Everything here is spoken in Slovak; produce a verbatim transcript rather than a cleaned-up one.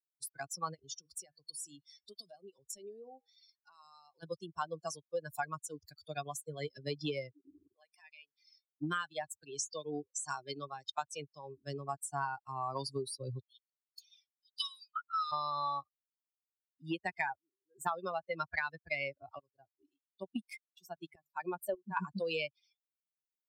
spracované inštrukcie a toto, si, toto veľmi oceňujú, a, lebo tým pádom tá zodpovedná farmaceutka, ktorá vlastne le, vedie lekáreň, má viac priestoru sa venovať pacientom, venovať sa a, rozvoju svojho týmu. Potom a, je taká zaujímavá téma práve pre, alebo teda topik, čo sa týka farmaceuta, a to je